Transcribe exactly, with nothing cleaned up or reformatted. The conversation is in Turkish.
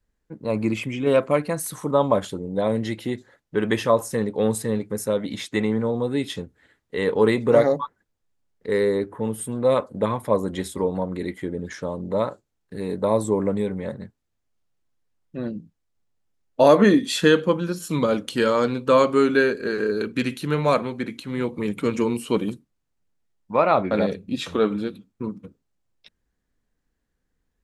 Yani girişimciliği yaparken sıfırdan başladın. Daha önceki böyle beş altı senelik, on senelik mesela bir iş deneyimin olmadığı için e, orayı Aha. bırakmak e, konusunda daha fazla cesur olmam gerekiyor benim şu anda. E, daha zorlanıyorum yani. Hı. Abi şey yapabilirsin belki ya. Hani daha böyle e, birikimi var mı, birikimi yok mu? İlk önce onu sorayım. Var abi biraz. Hani iş kurabilecek. Hı.